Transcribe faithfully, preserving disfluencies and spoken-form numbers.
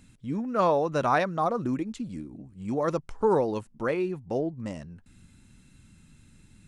You know that I am not alluding to you. You are the pearl of brave, bold men.